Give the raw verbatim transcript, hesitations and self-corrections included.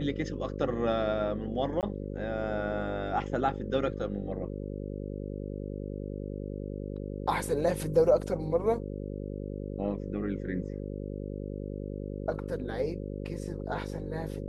اللي كسب اكتر من مره، احسن لاعب في الدوري اكتر من مره. احسن لاعب في الدوري اكتر من مره اه في الدوري الفرنسي. اكتر لعيب كسب احسن لاعب في